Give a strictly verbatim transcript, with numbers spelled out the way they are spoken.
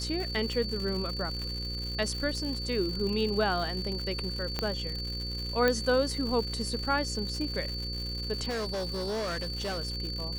Tyr entered the room abruptly, as persons do who mean well and think they confer pleasure, or as those who hope to surprise some secret, the terrible reward of jealous people.